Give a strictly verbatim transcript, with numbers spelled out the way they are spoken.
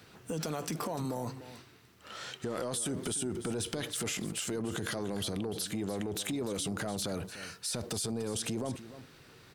utan att det kommer... Jag, jag har super, super respekt för, för jag brukar kalla dem så här låtskrivare, låtskrivare som kan så här, sätta sig ner och skriva